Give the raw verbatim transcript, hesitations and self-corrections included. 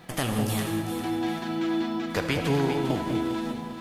Catalunya. Capítol u.